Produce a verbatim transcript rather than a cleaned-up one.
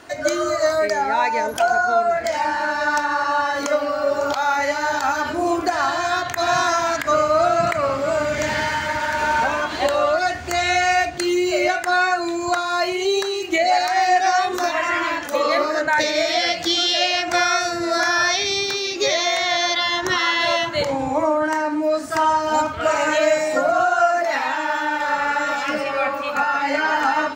आ गया उनका फोन।